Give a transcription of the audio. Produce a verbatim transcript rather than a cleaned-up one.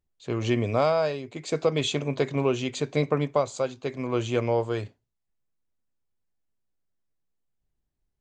Seu Gemini, o que que você tá mexendo com tecnologia? O que você tem para me passar de tecnologia nova aí?